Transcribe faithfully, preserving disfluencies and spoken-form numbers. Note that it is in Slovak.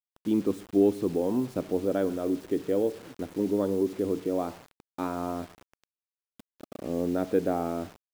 týmto spôsobom sa pozerajú na ľudské telo, na fungovanie ľudského tela a na teda